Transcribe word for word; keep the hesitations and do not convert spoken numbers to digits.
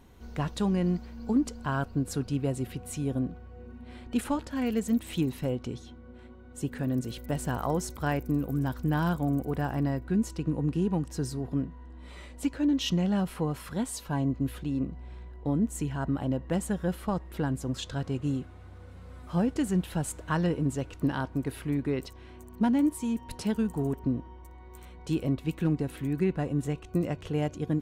Gattungen und Arten zu diversifizieren. Die Vorteile sind vielfältig. Sie können sich besser ausbreiten, um nach Nahrung oder einer günstigen Umgebung zu suchen. Sie können schneller vor Fressfeinden fliehen und sie haben eine bessere Fortpflanzungsstrategie. Heute sind fast alle Insektenarten geflügelt. Man nennt sie Pterygoten. Die Entwicklung der Flügel bei Insekten erklärt ihren